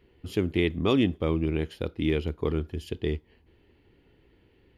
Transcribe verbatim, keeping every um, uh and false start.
seventy-eight million pounds in the next thirty years, according to City.